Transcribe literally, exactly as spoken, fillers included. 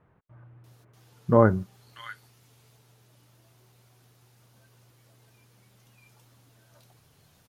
Neun.